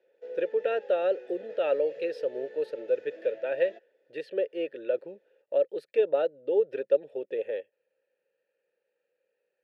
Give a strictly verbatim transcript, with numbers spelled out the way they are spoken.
त्रिपुटा ताल उन तालों के समूह को संदर्भित करता है जिसमें एक लघु और उसके बाद दो धृतम होते हैं।